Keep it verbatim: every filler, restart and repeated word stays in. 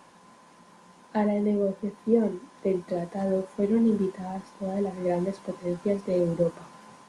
A la negociación del tratado fueron invitadas todas las grandes potencias de Europa.